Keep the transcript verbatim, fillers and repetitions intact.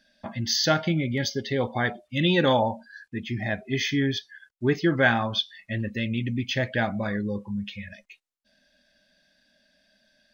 and sucking against the tailpipe any at all that you have issues with your valves and that they need to be checked out by your local mechanic.